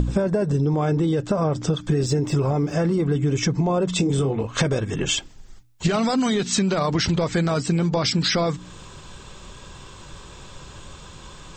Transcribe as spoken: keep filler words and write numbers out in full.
Fərdəd nümayəndə heyəti artıq Prezident İlham Əliyevlə görüşüb, Maarif Çingizoğlu xəbər verir. Yanvarın on yeddisində ABŞ Müdafiə Nazirinin baş müşaviri